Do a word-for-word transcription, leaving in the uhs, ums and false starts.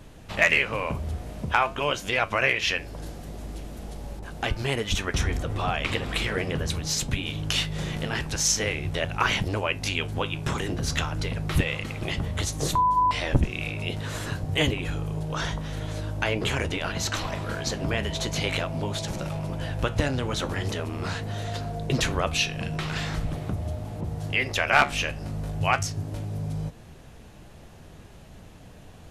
Anywho, how goes the operation? I'd managed to retrieve the pie and I'm carrying it as we speak. And I have to say that I have no idea what you put in this goddamn thing, because it's heavy. Anywho, I encountered the ice climbers and managed to take out most of them, but then there was a random interruption. Interruption? What?